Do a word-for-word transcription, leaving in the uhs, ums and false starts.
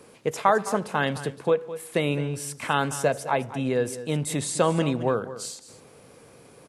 It's hard sometimes to put things, concepts, ideas into so many words.